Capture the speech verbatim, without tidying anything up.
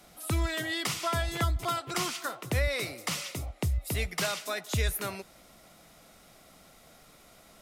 Танцуем и поем, подружка. Эй, всегда по-честному.